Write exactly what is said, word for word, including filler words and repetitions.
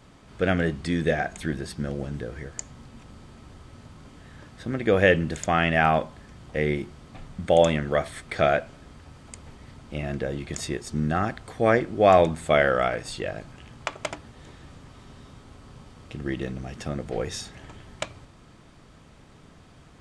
but I'm going to do that through this mill window here. So I'm going to go ahead and define out a volume rough cut, and uh, you can see it's not quite wildfireized yet. I can read into my tone of voice.